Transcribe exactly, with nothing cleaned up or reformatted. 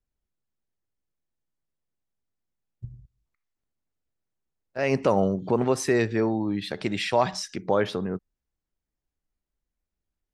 É, então, quando você vê os, aqueles shorts que postam no